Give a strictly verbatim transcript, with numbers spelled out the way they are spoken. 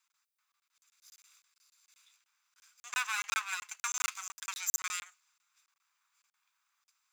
Давай, давай, ты кому это скажи своим.